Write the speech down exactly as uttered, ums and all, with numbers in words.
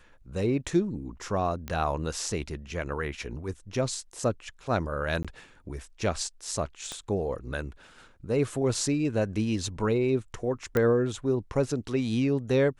They, too, trod down a sated generation with just such clamor and with just such scorn, and they foresee that these brave torch-bearers will presently yield their